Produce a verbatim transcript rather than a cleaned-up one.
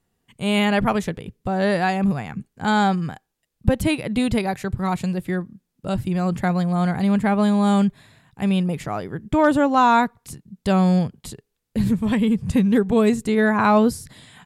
And I probably should be, but I am who I am. Um, but take do take extra precautions if you're a female traveling alone or anyone traveling alone. I mean, make sure all your doors are locked. Don't invite Tinder boys to your house.